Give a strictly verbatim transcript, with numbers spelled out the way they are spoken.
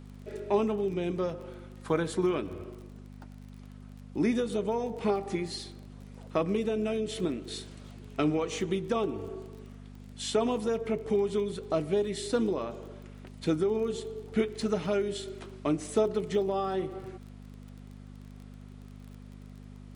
Honourable Member for East Lewin. Leaders of all parties have made announcements on what should be done. Some of their proposals are very similar to those put to the House on third of July